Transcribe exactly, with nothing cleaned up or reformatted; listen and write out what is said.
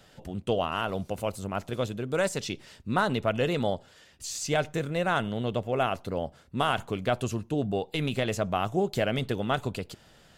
puntuale, un po' forse, insomma altre cose dovrebbero esserci, ma ne parleremo. Si alterneranno uno dopo l'altro Marco, il gatto sul tubo, e Michele Sabaku, chiaramente con Marco che